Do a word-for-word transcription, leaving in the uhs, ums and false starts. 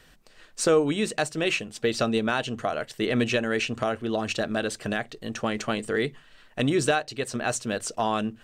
So we use estimations based on the Imagen product, the image generation product we launched at Metis Connect in twenty twenty-three, and use that to get some estimates on